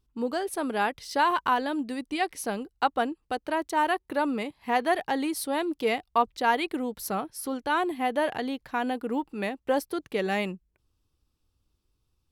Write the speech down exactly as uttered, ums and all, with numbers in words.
मुगल सम्राट शाह आलम द्वितीयक सङ्ग अपन पत्राचारक क्रममे हैदर अली स्वयंकेँ औपचारिक रूपसँ सुल्तान हैदर अली खानक रूपमे प्रस्तुत कयलनि।